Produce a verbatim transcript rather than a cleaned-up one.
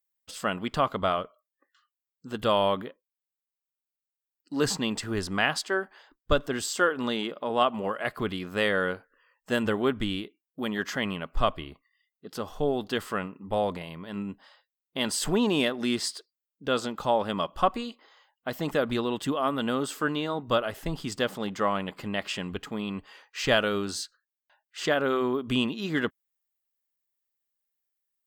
friend, we talk about the dog listening to his master, but there's certainly a lot more equity there than there would be when you're training a puppy. It's a whole different ballgame. And and Sweeney at least doesn't call him a puppy. I think that would be a little too on the nose for Neil, but I think he's definitely drawing a connection between Shadow's Shadow being eager to